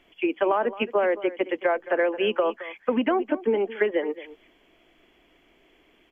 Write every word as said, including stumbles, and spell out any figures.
streets. A lot of people are addicted to drugs that are legal, but we don't put them in prison.